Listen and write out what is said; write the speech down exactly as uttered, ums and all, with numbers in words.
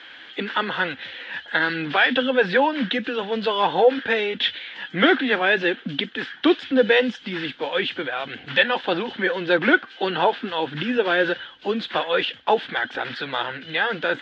im Anhang. Ähm, weitere Versionen gibt es auf unserer Homepage. Möglicherweise gibt es Dutzende Bands, die sich bei euch bewerben. Dennoch versuchen wir unser Glück und hoffen auf diese Weise, uns bei euch aufmerksam zu machen. Ja, und das